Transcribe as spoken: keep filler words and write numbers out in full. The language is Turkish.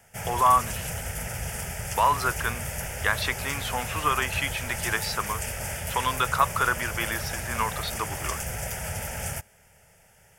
Olağanüstü. Balzac'ın gerçekliğin sonsuz arayışı içindeki ressamı sonunda kapkara bir belirsizliğin ortasında buluyor.